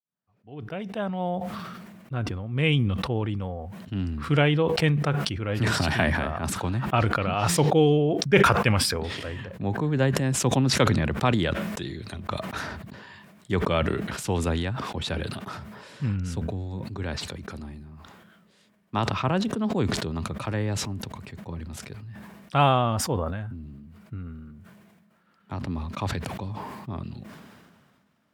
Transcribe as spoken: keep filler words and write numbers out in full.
僕大体あのなんていうのメインの通りのフライド、うん、ケンタッキーフライドチキンがあるからあそこで買ってましたよ大体。僕大体そこの近くにあるパリアっていうなんかよくある惣菜屋おしゃれな、うん、そこぐらいしか行かないな。まあ、あと原宿の方行くとなんかカレー屋さんとか結構ありますけどね。ああそうだね、うんうん、あとまあカフェとかあの